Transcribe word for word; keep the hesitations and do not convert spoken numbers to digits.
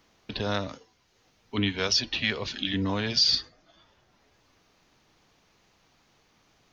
Mit der University of Illinois